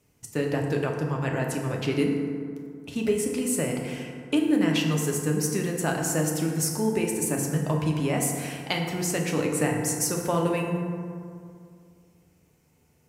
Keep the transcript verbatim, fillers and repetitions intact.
Mister Doctor Muhammad Razi Muhammad Jadin, he basically said, in the national system, students are assessed through the school-based assessment or P B S and through central exams. So following